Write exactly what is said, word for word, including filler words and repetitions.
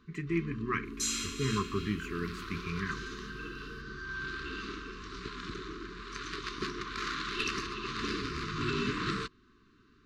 to David Wright, the former producer of Speaking Out.